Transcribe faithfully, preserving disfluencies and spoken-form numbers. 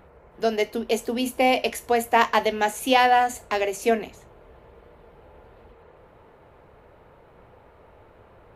donde tú estuviste expuesta a demasiadas agresiones.